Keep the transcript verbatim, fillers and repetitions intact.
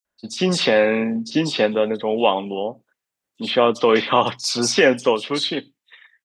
就金钱金钱的那种网罗，你需要走一条直线走出去。